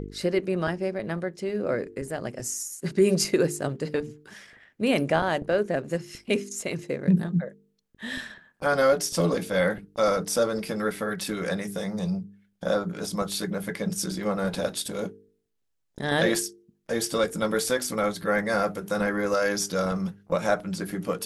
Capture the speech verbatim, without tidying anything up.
Should it be my favorite number two, or is that like a being too assumptive? Me and God both have the same favorite number. No, no, it's totally fair. Uh, seven can refer to anything and have as much significance as you want to attach to it. Uh, I used I used to like the number six when I was growing up, but then I realized um, what happens if you put